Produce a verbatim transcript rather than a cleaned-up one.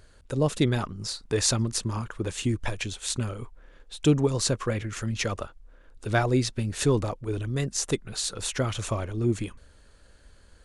The lofty mountains, their summits marked with a few patches of snow, stood well separated from each other, the valleys being filled up with an immense thickness of stratified alluvium.